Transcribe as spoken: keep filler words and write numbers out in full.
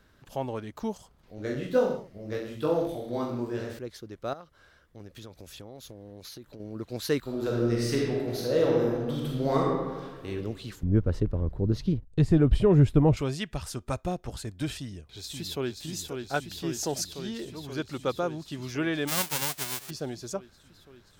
Prendre des cours. On gagne du temps, on gagne du temps, on prend moins de mauvais réflexes au départ, on est plus en confiance, on sait que le conseil qu'on nous a donné, c'est le bon conseil, on doute moins, et donc il faut mieux passer par un cours de ski. Et c'est l'option justement choisie par ce papa pour ses deux filles. Je suis sur les pistes, sur les à pied sans ski, donc vous êtes le papa, vous, qui vous gelez les mains pendant que vos filles s'amusent, c'est ça ?